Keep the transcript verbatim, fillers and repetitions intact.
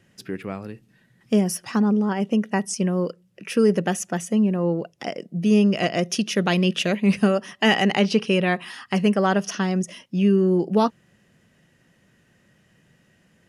spirituality? Yeah, subhanAllah. I think that's, you know, truly the best blessing, you know, uh, being a, a teacher by nature, you know, a, an educator. I think a lot of times you walk